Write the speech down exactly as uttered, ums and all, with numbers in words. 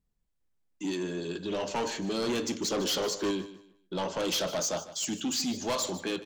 euh, de l'enfant fumeur, il y a dix pour cent de chances que l'enfant échappe à ça. Surtout s'il voit son père